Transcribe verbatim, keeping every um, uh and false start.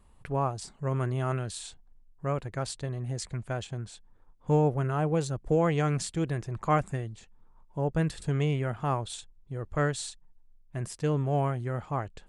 It was Romanianus, wrote Augustine in his Confessions, who, when I was a poor young student in Carthage, opened to me your house, your purse, and still more your heart.